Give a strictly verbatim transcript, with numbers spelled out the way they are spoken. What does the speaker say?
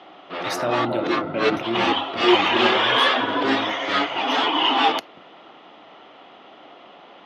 Estava ben lloc proper al riu perquè allí abans no tenia plantes.